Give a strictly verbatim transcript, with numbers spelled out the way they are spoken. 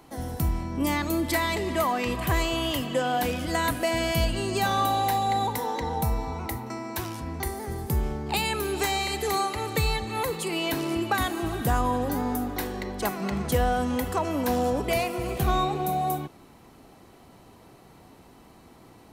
Ngàn trái đổi thay đời là bể dâu, em về thương tiếc chuyện ban đầu, chập chờn không ngủ đêm thâu.